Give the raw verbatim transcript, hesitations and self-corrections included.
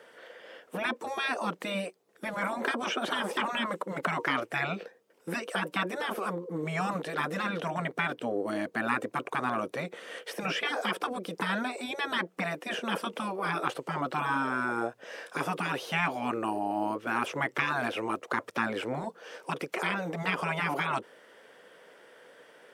βλέπουμε ότι δημιουργούν κάπως σαν να φτιάχνουν ένα μικρό καρτέλ και αντί να μειώνουν, αντί να λειτουργούν υπέρ του ε, πελάτη, υπέρ του καταναλωτή, στην ουσία αυτό που κοιτάνε είναι να υπηρετήσουν αυτό το, ας το πάμε τώρα, αυτό το αρχαίγωνο, ας πούμε, κάλεσμα του καπιταλισμού, ότι αν μια χρονιά βγάλω